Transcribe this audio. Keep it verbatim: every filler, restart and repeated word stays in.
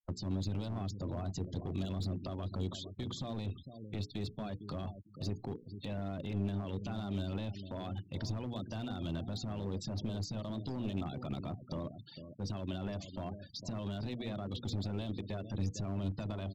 Et se on myös hirveän haastavaa, että sitten kun meillä on sanotaan vaikka yksi, yksi sali, viisi paikkaa, ja sitten kun ja ihminen haluaa tänään mennä leffaan, eikä se halua vaan tänään mennä, vaan se haluaa itse asiassa mennä seuraavan tunnin aikana katsoa, että se haluaa mennä leffaan, sitten se haluaa mennä Rivieraan, koska se on sen lempiteatteri, sitten se haluaa mennä tätä leffaa.